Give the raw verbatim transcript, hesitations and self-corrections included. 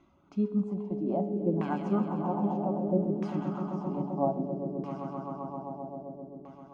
Tiefen sind für die erste Generation von Doppelstock-Pendelzügen konstruiert worden.